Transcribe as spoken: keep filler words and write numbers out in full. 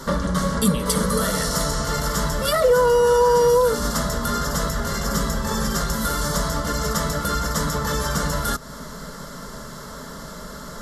in YouTube land.